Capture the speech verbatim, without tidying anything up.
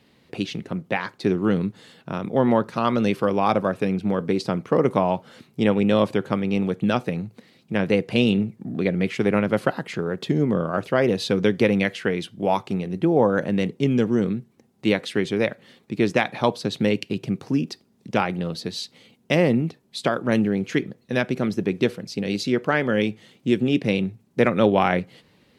patient come back to the room, um, or more commonly for a lot of our things, more based on protocol, you know, we know if they're coming in with nothing, you know, if they have pain, we got to make sure they don't have a fracture, or a tumor, or arthritis. So they're getting x-rays walking in the door, and then in the room, the x-rays are there, because that helps us make a complete diagnosis and start rendering treatment. And that becomes the big difference. You know, you see your primary, you have knee pain, they don't know why.